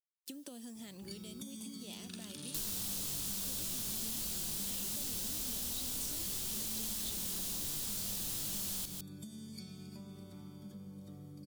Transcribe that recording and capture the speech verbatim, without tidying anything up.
Chúng tôi hân hạnh gửi đến quý thính giả bài viết